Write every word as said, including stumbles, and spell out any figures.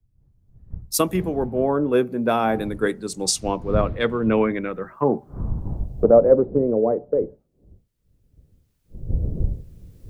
Some people were born, lived, and died in the Great Dismal Swamp without ever knowing another home, without ever seeing a white face.